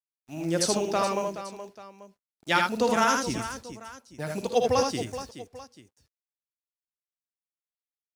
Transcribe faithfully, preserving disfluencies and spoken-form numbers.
něco mu tam, nějak mu to vrátit, nějak mu to oplatit.